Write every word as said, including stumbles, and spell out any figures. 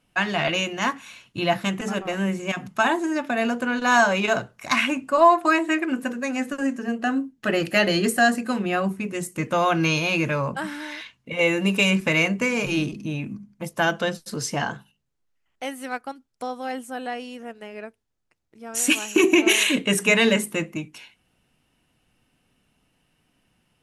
en la arena y la gente Ajá. sorprendiendo decía, párase para el otro lado. Y yo, ay, ¿cómo puede ser que nos traten en esta situación tan precaria? Yo estaba así con mi outfit este todo negro, Ajá. eh, única y diferente y, y estaba toda ensuciada. Encima con todo el sol ahí de negro, ya me Sí, imagino. es que era el estético.